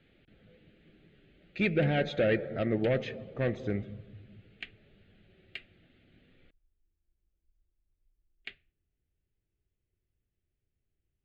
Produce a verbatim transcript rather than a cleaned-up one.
Keep the hatch tight and the watch constant.